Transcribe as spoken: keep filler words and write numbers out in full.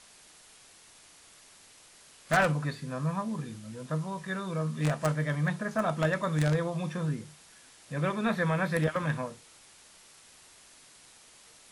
Claro, porque si no nos aburrimos. Yo tampoco quiero durar. Y aparte que a mí me estresa la playa cuando ya debo muchos días. Yo creo que una semana sería lo mejor.